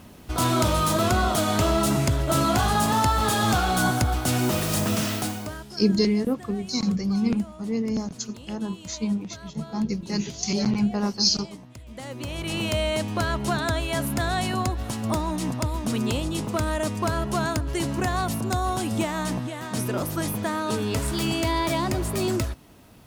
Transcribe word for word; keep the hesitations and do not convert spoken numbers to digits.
Ibyo rero ku bigendanye n'imikorere yacu byaradushimishije kandi byaduteye n'imbaraga zo gukora